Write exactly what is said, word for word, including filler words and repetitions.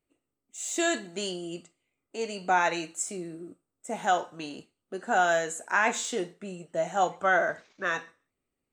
should need anybody to to help me, because I should be the helper, not